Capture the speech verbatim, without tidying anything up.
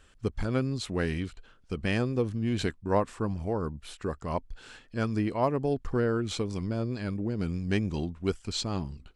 The pennons waved, the band of music brought from Horeb struck up, and the audible prayers of the men and women mingled with the sound.